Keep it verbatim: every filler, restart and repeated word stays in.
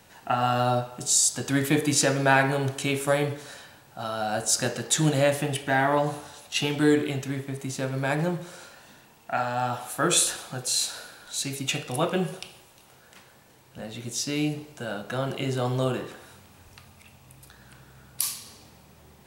Uh, it's the three fifty-seven Magnum K-frame. Uh, it's got the two and a half inch barrel, chambered in three fifty-seven Magnum. Uh, first, let's safety check the weapon. And as you can see, the gun is unloaded.